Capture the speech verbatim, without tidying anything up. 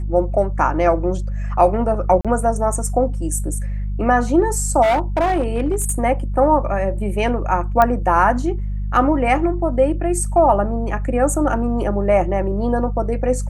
vamos contar, né, alguns, algum da, algumas das nossas conquistas. Imagina só para eles, né, que estão é, vivendo a atualidade, a mulher não poder ir para a escola, a, a criança, a, menina, a mulher, né, a menina não poder ir para a escola.